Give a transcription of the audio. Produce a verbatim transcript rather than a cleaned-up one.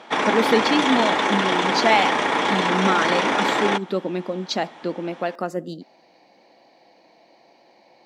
Per lo stoicismo non c'è il male assoluto come concetto, come qualcosa di